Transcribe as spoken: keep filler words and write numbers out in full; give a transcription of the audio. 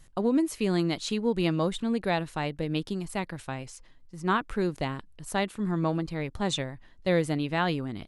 A woman's feeling that she will be emotionally gratified by making a sacrifice does not prove that, aside from her momentary pleasure, there is any value in it.